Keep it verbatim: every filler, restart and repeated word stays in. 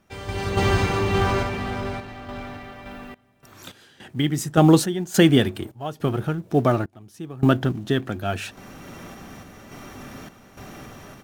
BBC தமிழோசையின் செய்தி அறிக்கை வாசிப்பவர்கள் பூபாலரட்னம், சீவகன் மற்றும் ஜெயபிரகாஷ்.